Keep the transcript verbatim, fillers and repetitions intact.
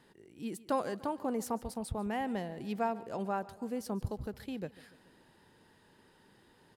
Tant, tant qu'on est cent pour cent soi-même, il va, on va trouver son propre tribe.